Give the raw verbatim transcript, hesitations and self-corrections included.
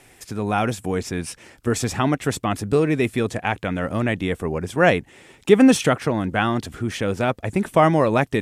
to the loudest voices versus how much responsibility they feel to act on their own idea for what is right. Given the structural imbalance of who shows up, I think far more elected